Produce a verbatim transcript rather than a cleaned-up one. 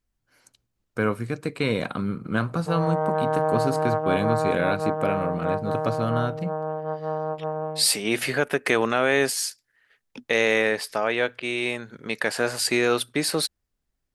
Pero fíjate que a mí me han pasado muy poquitas cosas que se podrían considerar así paranormales. ¿No te ha pasado nada a ti? Sí, fíjate que una vez eh, estaba yo aquí, en mi casa es así de dos pisos.